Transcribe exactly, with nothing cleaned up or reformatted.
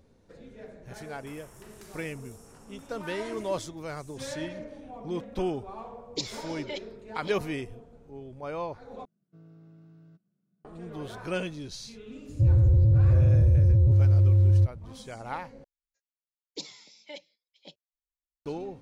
refinaria Prêmio. E também o nosso governador Cid lutou e foi, a meu ver, o maior, um dos grandes é, governadores do estado do Ceará.